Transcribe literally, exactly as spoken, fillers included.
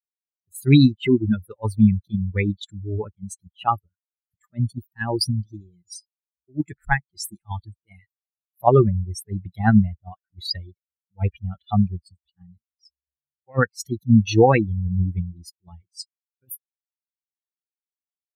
The three children of the Osmium king waged war against each other for twenty thousand years, all to practice the art of death. Following this, they began their dark crusade, wiping out hundreds of planets. Oryx taking joy in removing these blights.